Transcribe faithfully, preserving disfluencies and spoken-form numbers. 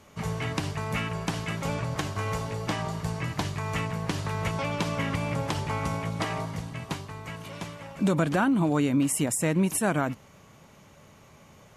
Dobar dan, ovo je emisija Sedmica. Radi